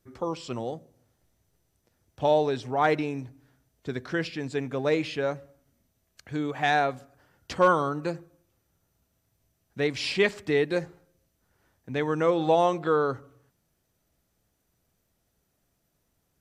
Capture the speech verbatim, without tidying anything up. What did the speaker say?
personal. Paul is writing to the Christians in Galatia who have turned, they've shifted, and they were no longer